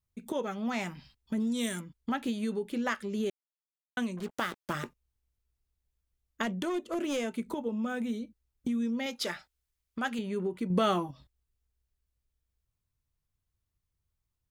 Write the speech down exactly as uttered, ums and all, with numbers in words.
ikob ang'wen manyien ma kiyubo ki lak liet bang'e gi pat pat. Adoc oryeyo kikobo magi i wi meja ma kiyubo ki bao.